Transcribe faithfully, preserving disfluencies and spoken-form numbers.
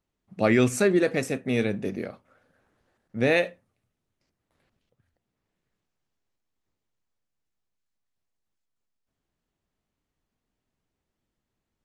Bayılsa bile pes etmeyi reddediyor. Ve